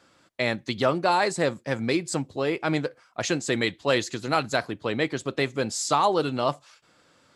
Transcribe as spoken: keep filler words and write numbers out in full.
And the young guys have have made some play. I mean, I shouldn't say made plays because they're not exactly playmakers, but they've been solid enough